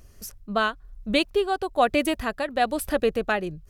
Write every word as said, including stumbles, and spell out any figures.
বা ব্যক্তিগত কটেজে থাকার ব্যবস্থা পেতে পারেন।